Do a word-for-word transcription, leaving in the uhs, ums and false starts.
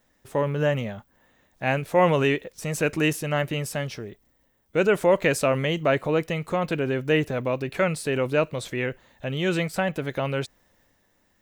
for millennia, and formally since at least the nineteenth century. Weather forecasts are made by collecting quantitative data about the current state of the atmosphere and using scientific understanding.